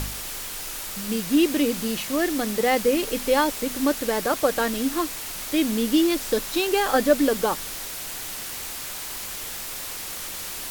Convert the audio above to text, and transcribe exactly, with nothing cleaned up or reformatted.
मिगी बृहदीश्वर मंदरै दे इतिहासिक म्हत्तवै दा पता नेईं हा ते मिगी एह् सच्चें गै अजब लग्गा।